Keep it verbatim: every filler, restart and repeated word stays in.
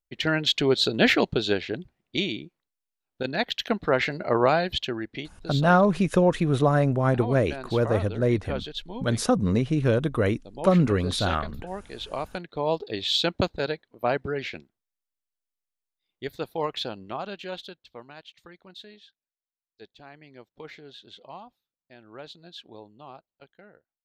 returns to its initial position, E, the next compression arrives to repeat the cycle. And now he thought he was lying wide now awake where they had laid him, when suddenly he heard a great the thundering of the sound. The second fork is often called a sympathetic vibration. If the forks are not adjusted for matched frequencies, the timing of pushes is off and resonance will not occur.